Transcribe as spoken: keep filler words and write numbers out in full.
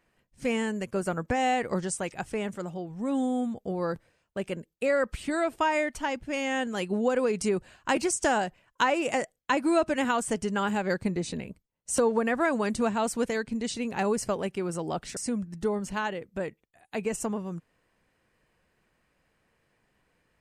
fan that goes on her bed, or just like a fan for the whole room, or like an air purifier type fan. Like, what do I do? I just, uh, I, I grew up in a house that did not have air conditioning. So whenever I went to a house with air conditioning, I always felt like it was a luxury. I assumed the dorms had it, but I guess some of them